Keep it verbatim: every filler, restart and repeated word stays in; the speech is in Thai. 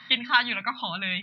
กินข้าวอยู่แล้วก็ขอเลย